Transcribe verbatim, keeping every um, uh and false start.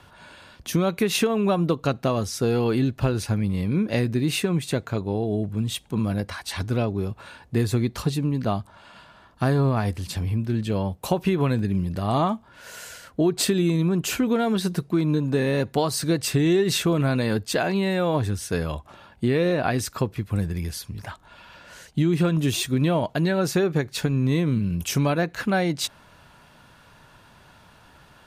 중학교 시험감독 갔다 왔어요. 일팔삼이 님. 애들이 시험 시작하고 오 분 십 분 만에 다 자더라고요. 내 속이 터집니다. 아유, 아이들 참 힘들죠. 커피 보내드립니다. 오칠이이 님은 출근하면서 듣고 있는데 버스가 제일 시원하네요. 짱이에요 하셨어요. 예, 아이스 커피 보내드리겠습니다. 유현주 씨군요. 안녕하세요 백천님. 주말에 큰아이